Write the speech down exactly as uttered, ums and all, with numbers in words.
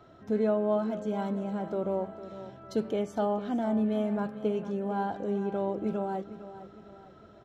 두려워하지 아니하도록 주께서 하나님의 막대기와 의로 위로하시고